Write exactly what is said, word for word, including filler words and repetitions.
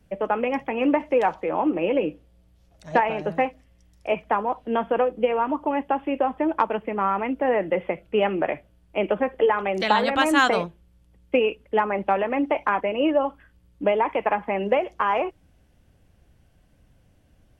Esto también está en investigación, Mili. O sea, entonces, estamos, nosotros llevamos con esta situación aproximadamente desde septiembre. Entonces, lamentablemente, ¿el año pasado? Sí, lamentablemente ha tenido, ¿verdad?, que trascender a esto.